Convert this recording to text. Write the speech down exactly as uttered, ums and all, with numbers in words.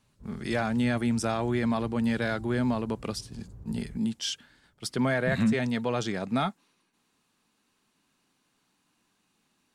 ja nejavím záujem, alebo nereagujem, alebo proste nie, nič. Proste moja reakcia mm-hmm. nebola žiadna.